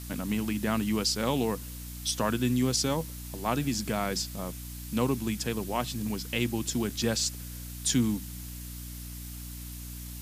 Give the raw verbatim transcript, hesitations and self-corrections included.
went immediately down to U S L or started in U S L. A lot of these guys, uh, notably Taylor Washington, was able to adjust to